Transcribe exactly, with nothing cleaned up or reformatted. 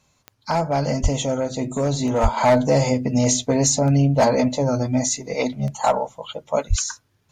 اول انتشارات گازی را هر دهه به نصف برسانیم در امتداد مسیر علمی توافق پاریس.